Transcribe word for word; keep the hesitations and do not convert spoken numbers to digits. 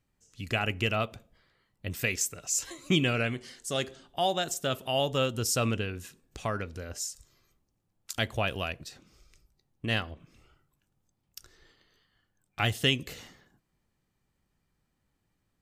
You got to get up and face this. You know what I mean? So like all that stuff, all the, the summative part of this, I quite liked. Now, I think